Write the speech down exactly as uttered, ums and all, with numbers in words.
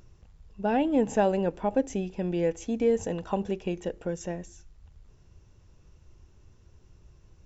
Buying and selling a property can be a tedious and complicated process.